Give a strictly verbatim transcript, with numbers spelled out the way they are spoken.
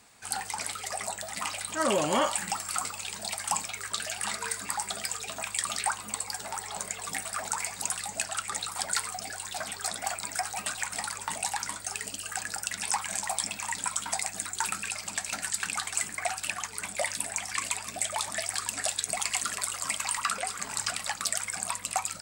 Alamak.